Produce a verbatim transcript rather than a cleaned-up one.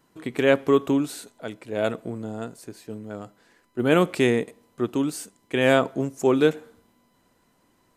que crea Pro Tools al crear una sesión nueva. Primero que Pro Tools crea un folder